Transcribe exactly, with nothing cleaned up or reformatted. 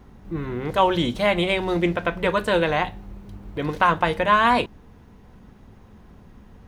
อืมเกาหลีแค่นี้เองมึงบินไปแป๊บเดียวก็เจอกันแล้วเดี๋ยวมึงตามไปก็ได้